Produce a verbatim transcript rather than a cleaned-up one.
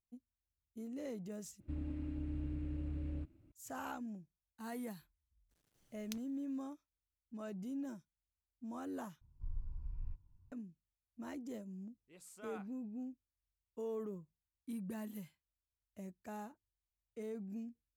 ilé ìjọsìn. Sáàmù Aya Ẹ̀mí mímọ́ Mọ̀dínà Mọ́là Májẹ̀mú Yes, sir. Egungun Orò Ìgbàlẹ̀ Ẹ̀ka eégún.